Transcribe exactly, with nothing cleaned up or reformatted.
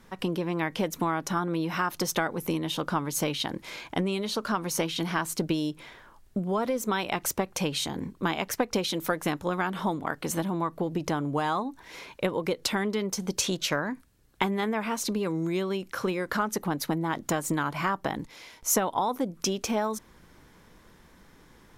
And giving our kids more autonomy, you have to start with the initial conversation. And the initial conversation has to be, what is my expectation? My expectation, for example, around homework is that homework will be done well. It will get turned into the teacher. And then there has to be a really clear consequence when that does not happen. So all the details